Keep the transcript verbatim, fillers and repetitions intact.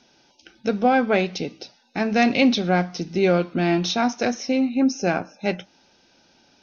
The boy waited, and then interrupted the old man just as he himself had